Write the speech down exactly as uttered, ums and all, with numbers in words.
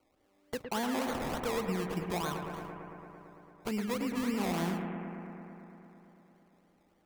It almost scared me to death. And what did you know?